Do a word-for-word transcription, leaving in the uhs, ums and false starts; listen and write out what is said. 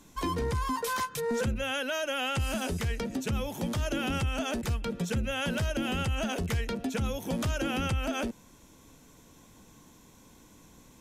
شذالراكي جاو خمراكم شذالراكي جاو خمراكم